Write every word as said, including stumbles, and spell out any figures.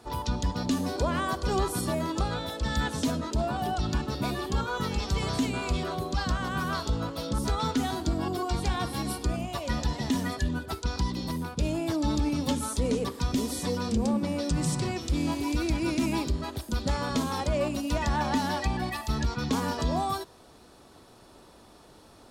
Quatro semanas de amor em noite de luar, sob a luz das estrelas. Eu e você, o seu nome eu escrevi na areia.